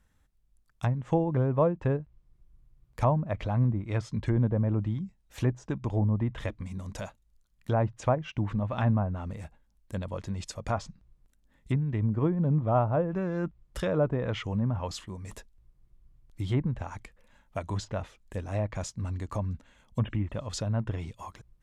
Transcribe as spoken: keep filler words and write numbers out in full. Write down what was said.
Ein Vogel wollte. Kaum erklangen die ersten Töne der Melodie, flitzte Bruno die Treppen hinunter. Gleich zwei Stufen auf einmal nahm er, denn er wollte nichts verpassen. In dem grünen Walde trällerte er schon im Hausflur mit. Wie jeden Tag war Gustav, der Leierkastenmann, gekommen und spielte auf seiner Drehorgel.